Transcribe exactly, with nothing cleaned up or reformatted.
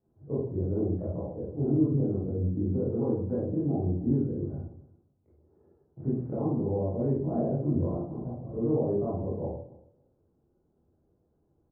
upplever olika saker. Och hon genomförde intervjuer. Det var ju väldigt många intervjuer gjorde. Och fick fram då vad, det, vad är det som gör att man tappar. Och då var det ett antal saker.